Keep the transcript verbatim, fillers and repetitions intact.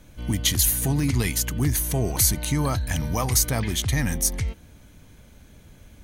which is fully leased with four secure and well-established tenants